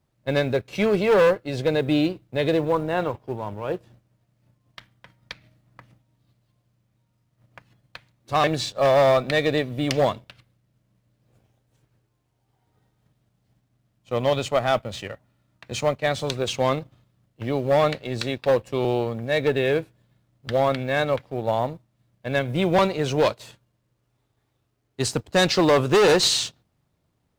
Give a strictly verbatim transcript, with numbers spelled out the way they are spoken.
And then the Q here is going to be negative one nanocoulomb, right? Times uh, negative V one. So notice what happens here. This one cancels this one. U one is equal to negative one nanocoulomb. And then V one is what? It's the potential of this